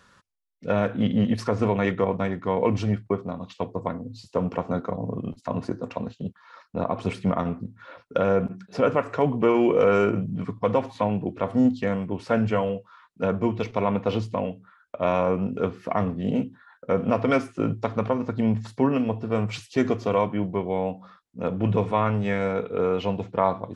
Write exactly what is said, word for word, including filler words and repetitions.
i, i wskazywał na jego, na jego olbrzymi wpływ na, na kształtowanie systemu prawnego Stanów Zjednoczonych, i, a przede wszystkim Anglii. Sir Edward Coke był wykładowcą, był prawnikiem, był sędzią, był też parlamentarzystą w Anglii. Natomiast tak naprawdę takim wspólnym motywem wszystkiego, co robił, było budowanie rządów prawa.